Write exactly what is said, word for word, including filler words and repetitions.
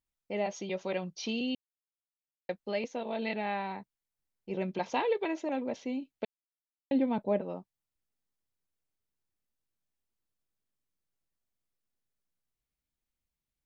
Era si yo fuera un chip, Replaceable era irreemplazable, parece algo así. Pero yo me acuerdo.